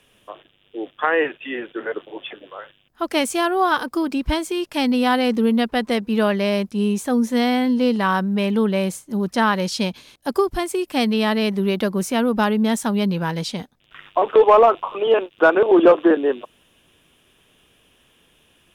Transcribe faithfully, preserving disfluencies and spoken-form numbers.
ဟိုဖမ်းရစီဆိုတဲ့ပုံဖြစ်နေပါတယ်ဟုတ်ကဲ့ဆရာတို့ကအခုဒီဖန်စီခံနေရတဲ့သူတွေနဲ့ပတ်သက်ပြီးတော့လဲဒီစုံစမ်းလေ့လာမယ်လို့လဲဟိုကြားရတယ်ရှင်အခုဖန်စီခံနေရတဲ့သူတွေအတွက်ကိုဆရာတို့ဘာတွေများဆောင်ရွက်နေပါလဲရှင်အော်တိုဘာလခုနှစ်ရက်တန်တဲ့ကိုရောက်တဲ့နေ့မှာ